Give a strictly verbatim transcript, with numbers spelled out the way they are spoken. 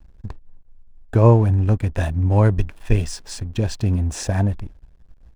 Go and look at that morbid face suggesting insanity.